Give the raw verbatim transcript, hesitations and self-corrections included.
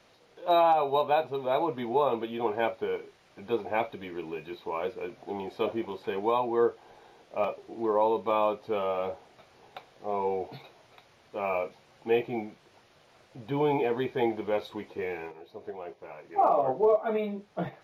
Uh, well, that's, that would be one, but you don't have to, it doesn't have to be religious-wise. I, I mean, some people say, well, we're, uh, we're all about, uh, oh, uh, making, doing everything the best we can, or something like that. You know? Oh, well, I mean,